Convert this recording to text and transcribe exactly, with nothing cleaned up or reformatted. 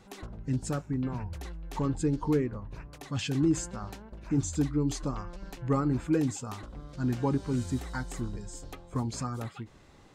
entrepreneur, content creator, fashionista, Instagram star, brand influencer, and a body positive activist from South Africa.